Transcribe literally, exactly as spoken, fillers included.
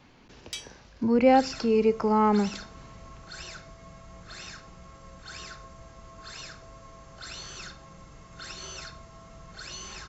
бурятские рекламы